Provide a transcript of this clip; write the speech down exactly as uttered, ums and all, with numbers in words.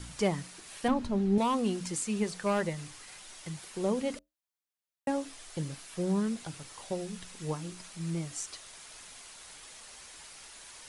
Death felt a longing to see his garden and floated in the form of a cold white mist.